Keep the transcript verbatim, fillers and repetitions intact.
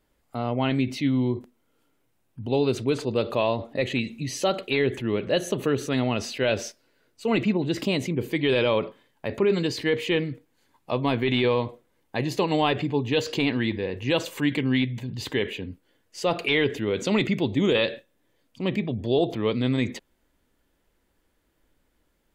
uh, wanted me to blow this whistle duct call. Actually, you suck air through it. That's the first thing I want to stress. So many people just can't seem to figure that out. I put it in the description of my video. I just don't know why people just can't read that. Just freaking read the description. Suck air through it. So many people do that. So many people blow through it, and then they...